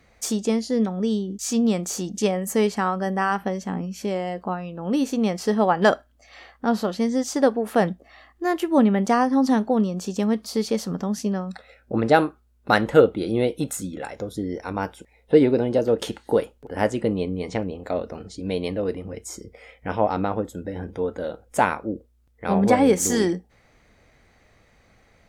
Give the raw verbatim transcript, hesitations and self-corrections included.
期间是农历新年期间，所以想要跟大家分享一些关于农历新年吃喝玩乐。那首先是吃的部分，那巨博你们家通常过年期间会吃些什么东西呢？我们家蛮特别，因为一直以来都是阿嬷煮，所以有一个东西叫做 keep 粿，它是一个黏黏像年糕的东西，每年都一定会吃，然后阿嬷会准备很多的炸物，然后我们家也是。